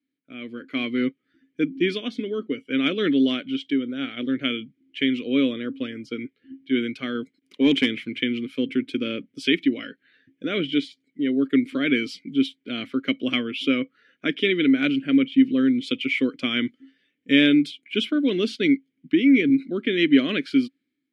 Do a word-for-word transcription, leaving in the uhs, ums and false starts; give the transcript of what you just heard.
uh, over at Kavu. It, he's awesome to work with, and I learned a lot just doing that. I learned how to change the oil on airplanes and do the entire oil change from changing the filter to the, the safety wire. And that was just, you know, working Fridays just uh, for a couple of hours. So I can't even imagine how much you've learned in such a short time. And just for everyone listening, being in working in avionics is